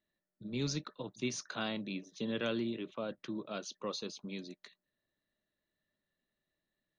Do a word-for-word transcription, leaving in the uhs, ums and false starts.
Music of this kind is generally referred to as process music.